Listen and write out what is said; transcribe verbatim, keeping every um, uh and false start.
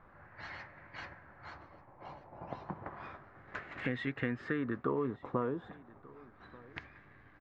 As you can see, the door is closed.